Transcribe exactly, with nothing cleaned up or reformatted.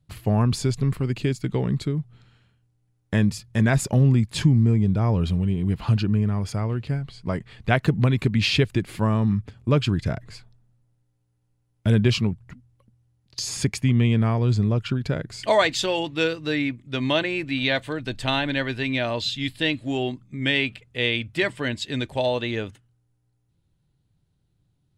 farm system for the kids to going to. And and that's only two million dollars. And when we have one hundred million dollars salary caps, like that could, money could be shifted from luxury tax. An additional sixty million dollars in luxury tax. All right, so the, the, the money, the effort, the time, and everything else you think will make a difference in the quality of